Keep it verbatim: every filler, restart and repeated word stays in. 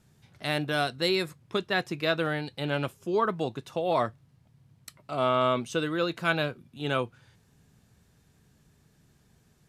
And uh, they have put that together in, in an affordable guitar. Um, so they really kind of, you know,